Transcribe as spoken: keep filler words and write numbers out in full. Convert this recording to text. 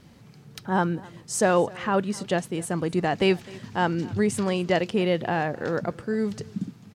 Um, so how do you suggest the Assembly do that? They've um, recently dedicated uh, or approved